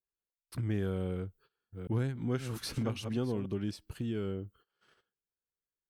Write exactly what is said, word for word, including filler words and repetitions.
Mais euh, euh, ouais, moi je trouve que ça marche bien dans, dans l'esprit. Euh,